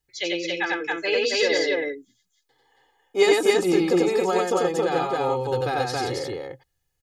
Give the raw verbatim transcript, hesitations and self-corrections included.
changing conversations. Yes, yes, indeed, because we went talking about over the past year.